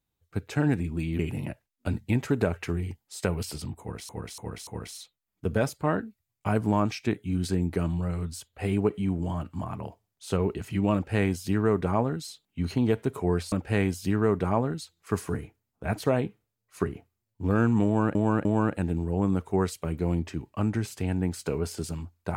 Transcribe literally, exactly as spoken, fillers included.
Paternity Leave, Dating It, an introductory stoicism course, course, course, course. The best part? I've launched it using Gumroad's pay what you want model. So if you want to pay zero dollars, you can get the course and pay zero dollars for free. That's right, free. Learn more, more, more, and enroll in the course by going to understanding stoicism dot com.